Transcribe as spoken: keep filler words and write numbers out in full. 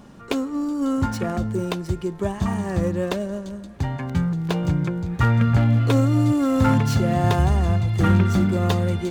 Ooh, child, things will get brighter. Ooh, child, things are gonna get